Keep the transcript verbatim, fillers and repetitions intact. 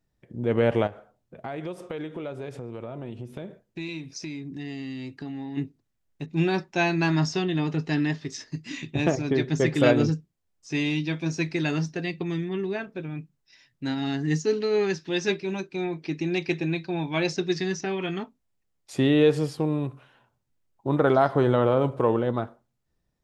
de verla. Hay dos películas de esas, ¿verdad? ¿Me dijiste? Sí, sí, eh, como un- una está en Amazon y la otra está en Netflix. Eso, yo Qué, qué pensé que las dos, extraño. est- sí, yo pensé que las dos estarían como en el mismo lugar, pero no, eso es, lo, es por eso que uno como que tiene que tener como varias opciones ahora, ¿no? Sí, eso es un, un relajo y la verdad un problema.